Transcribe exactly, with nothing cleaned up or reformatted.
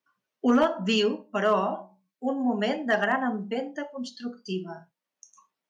Olot viu, però, un moment de gran empenta constructiva.